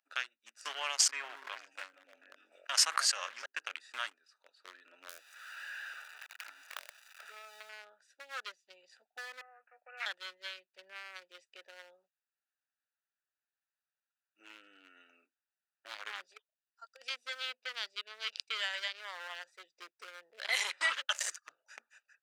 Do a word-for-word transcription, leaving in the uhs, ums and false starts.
回いつ終わらせようかみたいなので、作者言ってたりしないんですか、そういうのも。そうですね、そこのところは全然言ってないですけど、うーん、まあ、あれ、まあ、じ確実に言ってるのは自分が生きてる間には終わらせるって言ってるんで